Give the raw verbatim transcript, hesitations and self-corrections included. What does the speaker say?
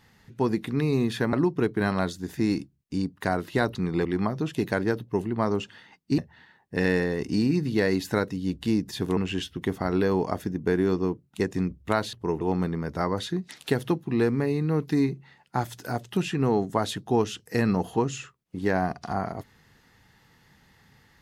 Υποδεικνύει σε αλλού πρέπει να αναζητηθεί η καρδιά του προβλήματος, και η καρδιά του προβλήματος είναι ε, η ίδια η στρατηγική της Ευρωένωσης του κεφαλαίου αυτή την περίοδο για την πράσινη προηγούμενη μετάβαση, και αυτό που λέμε είναι ότι αυ, αυτός είναι ο βασικός ένοχος για α,